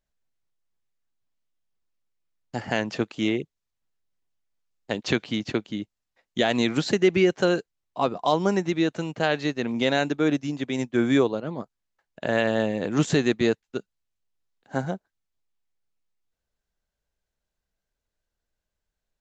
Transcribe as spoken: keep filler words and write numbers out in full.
Çok iyi. Çok iyi, çok iyi. Yani Rus edebiyatı, abi Alman edebiyatını tercih ederim. Genelde böyle deyince beni dövüyorlar ama eee, Rus edebiyatı.